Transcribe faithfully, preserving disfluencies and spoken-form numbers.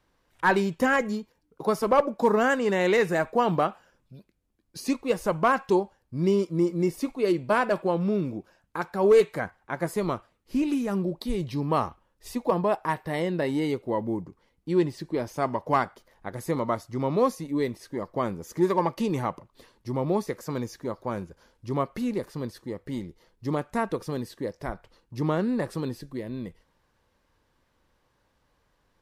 Alihitaji, kwa sababu Qur'ani inaeleza ya kwamba siku ya Sabato ni, ni, ni siku ya ibada kwa Mungu. Akaweka, akasema hili yangukie Ijumaa, siku ambayo ataenda yeye kuabudu, iwe ni siku ya saba kwake. Akasema basi Jumamosi iwe ni siku ya kwanza. Sikiliza kwa makini hapa. Jumamosi akasema ni siku ya kwanza, Jumapili akasema ni siku ya pili, Jumatatu akasema ni siku ya tatu, Jumanne akasema ni siku ya nne.